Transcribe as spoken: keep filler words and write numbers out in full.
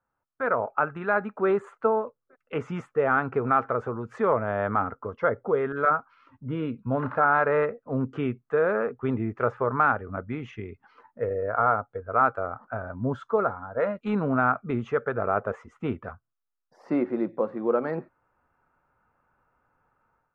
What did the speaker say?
Però al di là di questo esiste anche un'altra soluzione, Marco, cioè quella di montare un kit, quindi di trasformare una bici eh, a pedalata eh, muscolare in una bici a pedalata assistita. Sì, Filippo, sicuramente